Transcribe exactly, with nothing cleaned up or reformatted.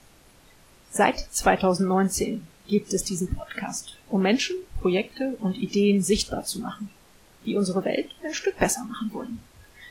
Seit zweitausendneunzehn gibt es diesen Podcast, um Menschen, Projekte und Ideen sichtbar zu machen, die unsere Welt ein Stück besser machen wollen.